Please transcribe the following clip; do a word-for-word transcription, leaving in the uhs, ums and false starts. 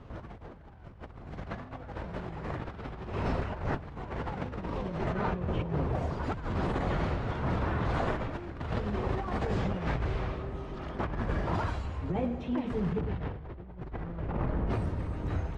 Red team's inhibitor.